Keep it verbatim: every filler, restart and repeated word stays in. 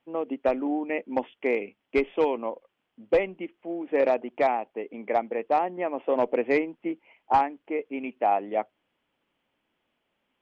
di talune moschee che sono ben diffuse e radicate in Gran Bretagna, ma sono presenti anche in Italia.